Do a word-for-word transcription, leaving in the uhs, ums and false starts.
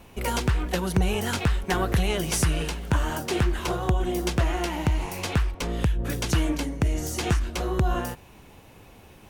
That was made up, now I clearly see. I've been holding back, pretending this is who I